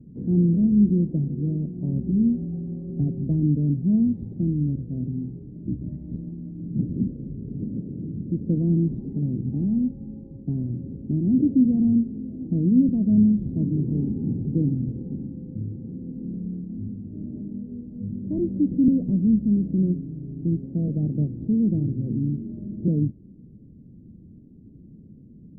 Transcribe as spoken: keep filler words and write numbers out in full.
همرنگ دریا آبی و دندانهاش چون مرغاری بیدرخشد. گیسوانش طلایی رنگ و مانند دیگران پایین بدن شبیه دم ماهی. پری کوچولو از این که میتونست روزها در باغچه دریایی جایی